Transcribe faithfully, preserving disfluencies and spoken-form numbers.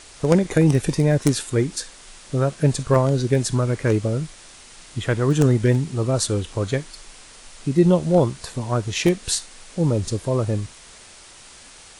But when it came to fitting out his fleet with that enterprise against Maracaibo, which had originally been Levasseur's project, he did not want for either ships or men to follow him.